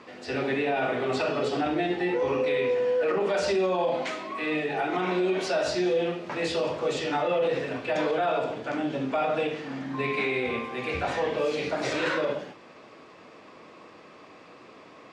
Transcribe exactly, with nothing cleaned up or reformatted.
Se lo quería reconocer personalmente porque el R U F ha sido, eh, al mando de U P S A, ha sido de esos cohesionadores de los que ha logrado justamente en parte de que, de que esta foto que estamos viendo